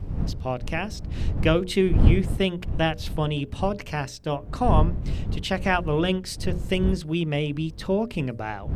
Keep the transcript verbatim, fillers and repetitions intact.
podcast, go to you think that's funny podcast dot com to check out the links to things we may be talking about.